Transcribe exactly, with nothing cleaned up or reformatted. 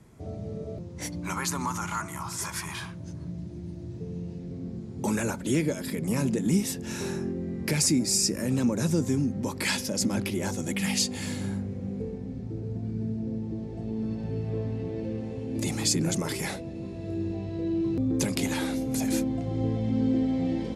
Lo ves de un modo erróneo, Zephyr. Una labriega genial de Liz. Casi se ha enamorado de un bocazas malcriado de Crash. Dime si no es magia. Tranquila, Zeph.